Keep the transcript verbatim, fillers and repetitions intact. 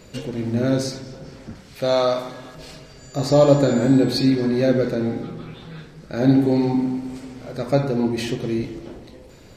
يذكر الناس فأصالة عن نفسي ونيابة عنكم أتقدم بالشكر